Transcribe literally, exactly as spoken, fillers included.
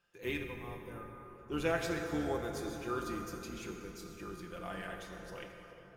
Eight of them out there. There's actually a cool one that says Jersey. It's a t-shirt that says Jersey that I actually was like,